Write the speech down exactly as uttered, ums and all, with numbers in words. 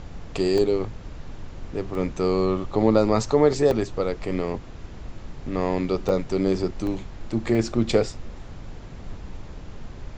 Quiero, de pronto, como las más comerciales para que no, no hondo tanto en eso. ¿Tú, tú qué escuchas?